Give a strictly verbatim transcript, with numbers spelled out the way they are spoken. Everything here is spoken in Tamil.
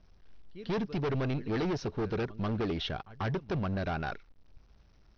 கீர்த்திவர்மனின் இளைய சகோதரர் மங்களேஷா அடுத்த மன்னரானார்.